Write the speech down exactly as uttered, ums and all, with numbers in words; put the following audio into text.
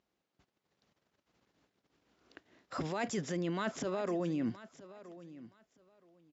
хватит заниматься вороньим